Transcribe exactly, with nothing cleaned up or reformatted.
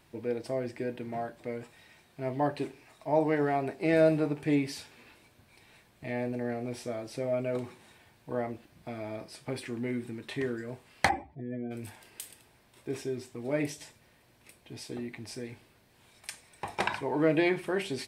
a little bit. It's always good to mark both. And I've marked it all the way around the end of the piece and then around this side, so I know where I'm uh, supposed to remove the material. And this is the waist, just so you can see. So what we're going to do first is